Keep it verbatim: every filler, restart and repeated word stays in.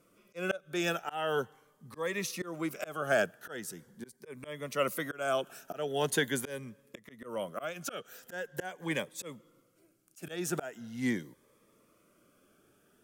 ended up being our greatest year we've ever had. Crazy. Just, I'm not going to try to figure it out. I don't want to because then it could go wrong. All right. And so that, that we know. So today's about you.